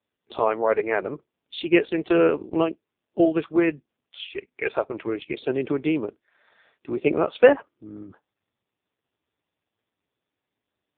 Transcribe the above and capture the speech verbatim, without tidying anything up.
time riding Adam, she gets into, like, all this weird shit gets happened to her. She gets turned into a demon. Do we think that's fair? Hmm.